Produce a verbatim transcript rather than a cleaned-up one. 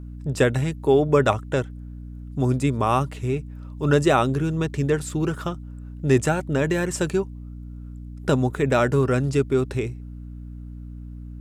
जॾहिं को बि डाक्टर मुंहिंजी माउ खे उन जे आङिरियुनि में थींदड़ सूर खां निजात न ॾियारे सघियो, त मूंखे ॾाढो रंज पियो थिए।